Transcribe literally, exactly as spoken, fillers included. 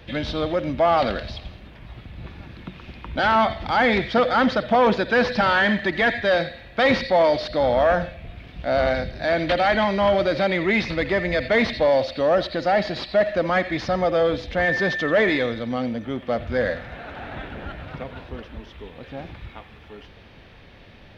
so they wouldn't bother us. Now, I, so I'm supposed at this time to get the baseball score, uh, and that I don't know whether there's any reason for giving a baseball scores, because I suspect there might be some of those transistor radios among the group up there. Top of the first, no score. What's that? Top of the first.